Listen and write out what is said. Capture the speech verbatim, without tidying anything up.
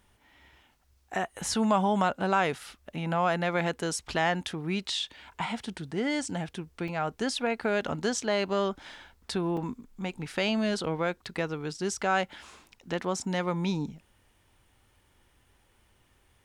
uh, through my whole my life. You know, I never had this plan to reach. I have to do this, and I have to bring out this record on this label to make me famous or work together with this guy. That was never me.